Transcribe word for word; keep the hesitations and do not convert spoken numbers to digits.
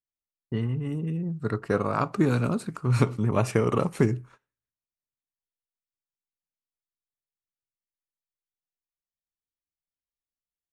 Eh, pero qué rápido, ¿no? Se co- demasiado rápido.